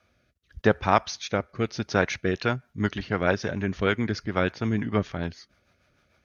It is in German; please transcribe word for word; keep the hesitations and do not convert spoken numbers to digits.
Der Papst starb kurze Zeit später, möglicherweise an den Folgen des gewaltsamen Überfalls.